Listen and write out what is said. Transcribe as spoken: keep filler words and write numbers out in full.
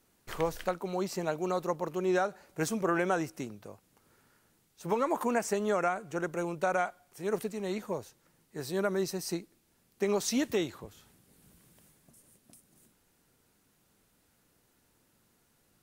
tal como hice en alguna otra oportunidad, pero es un problema distinto. Supongamos que una señora, yo le preguntara, señora, ¿usted tiene hijos? Y la señora me dice, sí, tengo siete hijos.